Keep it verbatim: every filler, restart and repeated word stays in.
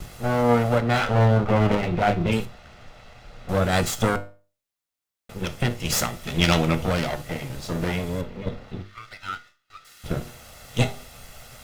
or whatnot, we'll go to God date. Well, that's still the fifty-something, you know, in a playoff game. So they will.